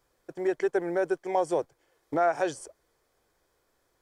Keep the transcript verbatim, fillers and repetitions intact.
ثلاثمائة لتر من ماده المازوت مع حجز